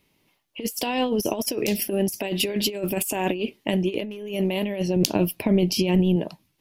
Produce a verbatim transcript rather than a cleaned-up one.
His style was also influenced by Giorgio Vasari and the Emilian mannerism of Parmigianino.